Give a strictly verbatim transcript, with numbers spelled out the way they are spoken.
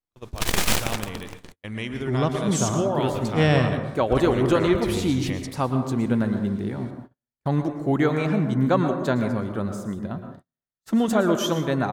The puck is dominated, and maybe they're not going to score all the time. 예. 그러니까 어제 오전 일곱 시 이십사 분쯤 일어난 일인데요. 경북 고령의 한 민간 목장에서 일어났습니다. 스무 살로 추정되는